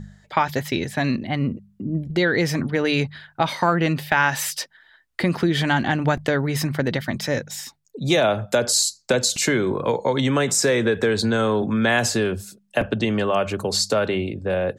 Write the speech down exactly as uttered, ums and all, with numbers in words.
hypotheses, and, and there isn't really a hard and fast conclusion on, on what the reason for the difference is. Yeah, that's that's true. Or, or you might say that there's no massive epidemiological study that